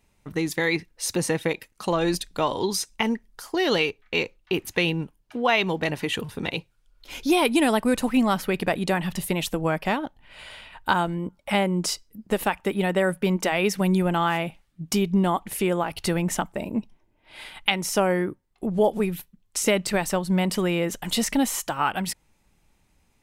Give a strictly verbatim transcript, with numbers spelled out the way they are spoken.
these very specific closed goals, and clearly it, it's been way more beneficial for me. Yeah, you know, like we were talking last week about you don't have to finish the workout, um, and the fact that, you know, there have been days when you and I did not feel like doing something. And so what we've said to ourselves mentally is, I'm just going to start. I'm just